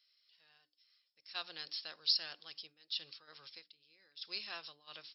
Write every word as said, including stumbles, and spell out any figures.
had the covenants that were set, like you mentioned, for over fifty years. We have a lot of